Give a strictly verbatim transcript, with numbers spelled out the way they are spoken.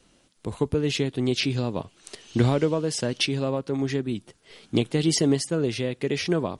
Pochopili, že je to něčí hlava. Dohadovali se, čí hlava to může být. Někteří si mysleli, že je Krišnova,